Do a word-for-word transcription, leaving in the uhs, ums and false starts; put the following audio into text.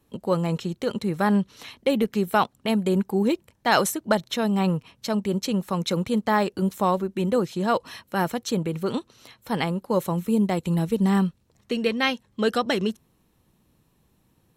của ngành khí tượng thủy văn. Đây được kỳ vọng đem đến cú hích, tạo sức bật cho ngành trong tiến trình phòng chống thiên tai, ứng phó với biến đổi khí hậu và phát triển bền vững. Phản ánh của phóng viên Đài Tiếng nói Việt Nam. Tính đến nay mới có bảy mươi